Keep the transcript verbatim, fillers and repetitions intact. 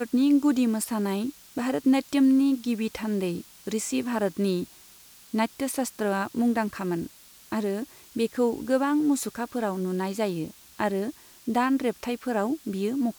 भारतनि गुदि मोसानाय भारतनाट्यमनि गिबि थान्दै ऋषि भरतनि नाट्य शास्त्रआ मुंदांखामोन आरो बेखौ गोबां मुसुखाफोराव नुनाय जायो आरो दान रेब्थायफोराव बेयो मख'जाथाव।